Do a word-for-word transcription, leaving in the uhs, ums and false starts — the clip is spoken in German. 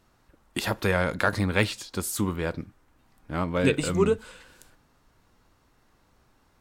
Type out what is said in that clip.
ich habe da ja gar kein Recht, das zu bewerten. Ja, weil, ja, ich ähm, wurde...